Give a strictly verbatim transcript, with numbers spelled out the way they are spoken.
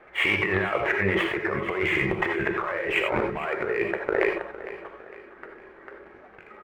She did not finish the completion due to the crash on the bike leg.